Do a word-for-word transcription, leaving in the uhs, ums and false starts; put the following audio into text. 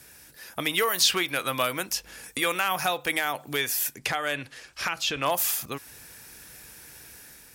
I mean, you're in Sweden at the moment. You're now helping out with Karen Khachanov.